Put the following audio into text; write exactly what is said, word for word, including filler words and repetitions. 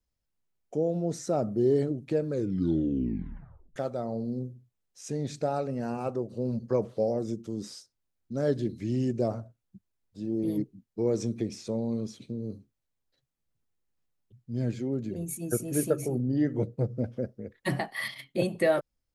Como saber o que é melhor? Cada um sem estar alinhado com propósitos, né, de vida, de Sim, boas intenções. com- Me ajude, sim, sim, sim, reflita sim, sim. comigo. Então.